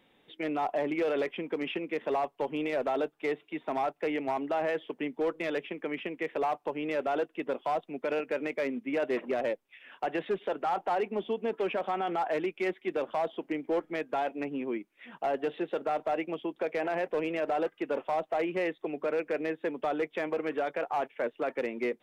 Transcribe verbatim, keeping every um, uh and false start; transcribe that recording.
इसमें नाअहली और election commission के खिलाफ तौहीन अदालत केस की समाअत का ये मामला है। सुप्रीम कोर्ट ने इलेक्शन कमीशन के खिलाफ तौहीन अदालत की दरख्वास्त मुकर्रर करने का इंदिया दे दिया है। जस्टिस सरदार तारिक मसूद ने तोशाखाना नाअहली केस की दरख्वास्त सुप्रीम कोर्ट में दायर नहीं हुई। जस्टिस सरदार तारिक मसूद का कहना है तौहीन अदालत की दरख्वास्त आई है, इसको मुकर्रर करने से मुताल्लिक चैम्बर में जाकर आज फैसला करेंगे।